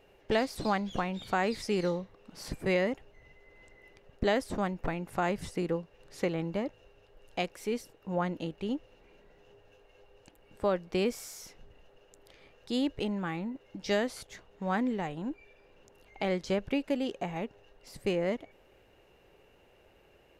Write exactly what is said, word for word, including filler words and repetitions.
plus one point five zero sphere plus one point five zero cylinder. X is one eighty. For this, keep in mind just one line. Algebraically add sphere